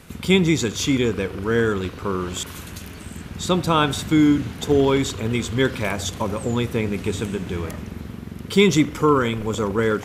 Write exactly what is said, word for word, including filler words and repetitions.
Kenji's a cheetah that rarely purrs. Sometimes food, toys, and these meerkats are the only thing that gets him to do it. Kenji purring was a rare